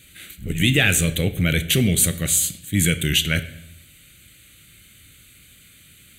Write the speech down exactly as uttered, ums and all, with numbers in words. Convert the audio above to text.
hogy vigyázzatok, mert egy csomó szakasz fizetős lett,